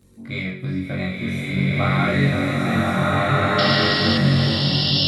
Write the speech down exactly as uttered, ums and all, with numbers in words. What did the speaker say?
que pues diferentes bares.